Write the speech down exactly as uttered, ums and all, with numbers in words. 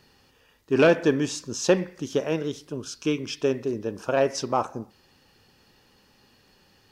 Die Leute müssten sämtliche Einrichtungsgegenstände in den frei zu machen